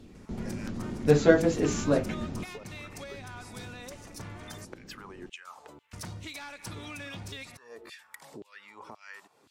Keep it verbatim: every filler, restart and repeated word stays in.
The surface is slick. It's really your job. He got a cool little chick. While you hide